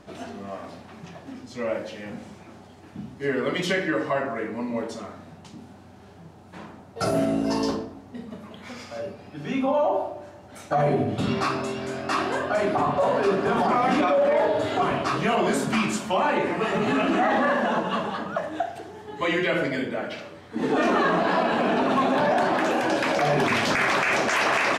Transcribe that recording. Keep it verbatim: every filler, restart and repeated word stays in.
It's alright, champ. Here, let me check your heart rate one more time. The beat go off? Hey. Hey, yo, this beat's fire. But you're definitely gonna die.